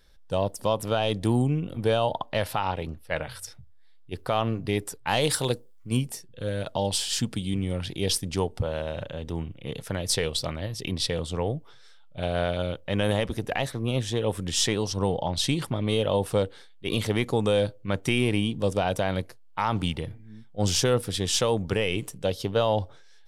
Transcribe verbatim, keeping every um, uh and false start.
dat wat wij doen wel ervaring vergt. Je kan dit eigenlijk niet uh, als super junior als eerste job uh, doen. Vanuit sales dan, hè? In de salesrol. Uh, en dan heb ik het eigenlijk niet eens zozeer over de salesrol aan zich, maar meer over de ingewikkelde materie wat we uiteindelijk aanbieden. Mm-hmm. Onze service is zo breed dat je wel